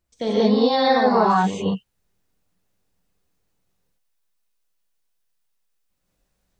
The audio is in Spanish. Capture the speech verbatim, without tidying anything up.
Tenía algo así.